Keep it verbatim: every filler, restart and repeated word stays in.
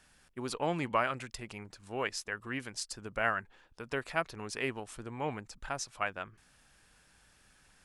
It was only by undertaking to voice their grievance to the Baron that their captain was able for the moment to pacify them.